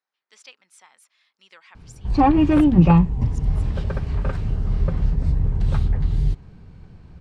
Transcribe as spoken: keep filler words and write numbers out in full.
The statement says neither have received. 좌회전입니다.